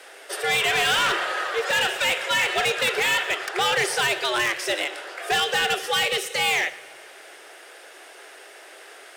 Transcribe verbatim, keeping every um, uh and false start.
Straight in, oh, he's got a fake leg. What do you think happened? Motorcycle accident. Fell down a flight of stairs.